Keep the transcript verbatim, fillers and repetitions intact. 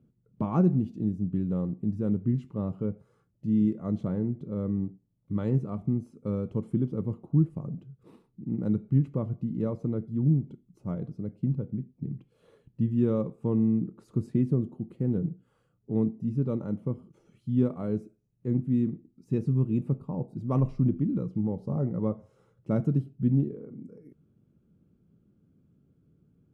badet nicht in diesen Bildern, in dieser Bildsprache, die anscheinend ähm, meines Erachtens äh, Todd Phillips einfach cool fand. Eine Bildsprache, die er aus seiner Jugendzeit, aus seiner Kindheit mitnimmt, die wir von Scorsese und Co. kennen und diese dann einfach hier als irgendwie sehr souverän verkauft. Es waren noch schöne Bilder, das muss man auch sagen, aber gleichzeitig bin ich,